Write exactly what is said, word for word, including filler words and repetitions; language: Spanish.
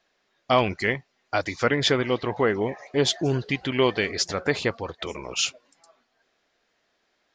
Aunque, a diferencia del otro juego, es un título de estrategia por turnos.